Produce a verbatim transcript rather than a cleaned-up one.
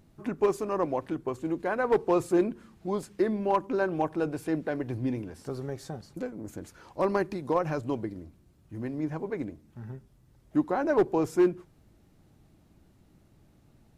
person or a mortal person. You can have a person who's immortal and mortal at the same time. It is meaningless. Doesn't make sense. Doesn't make sense. Almighty God has no beginning. Human beings have a beginning. Mm-hmm. You can't have a person